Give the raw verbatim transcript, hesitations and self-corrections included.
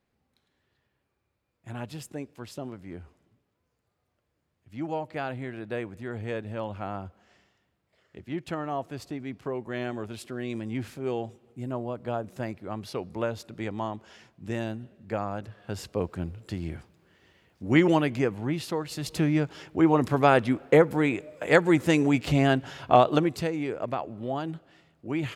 And I just think for some of you, if you walk out of here today with your head held high, if you turn off this T V program or the stream and you feel, you know what, God, thank you, I'm so blessed to be a mom, then God has spoken to you. We want to give resources to you. We want to provide you every everything we can. Uh, let me tell you about one. We